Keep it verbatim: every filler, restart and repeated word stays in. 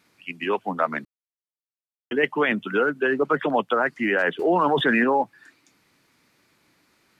Quindío fundamental. Les cuento, yo les digo pues como tres actividades. Uno, hemos tenido